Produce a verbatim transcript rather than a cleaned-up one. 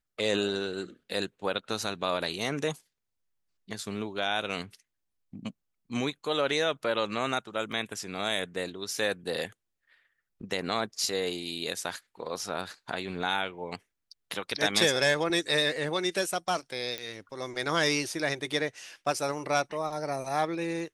El, el Puerto Salvador Allende es un lugar mu- muy colorido, pero no naturalmente, sino de, de luces de, de noche y esas cosas. Hay un lago. Creo que Es también es- chévere, es bonita, es bonita esa parte. Eh, por lo menos ahí, si la gente quiere pasar un rato agradable,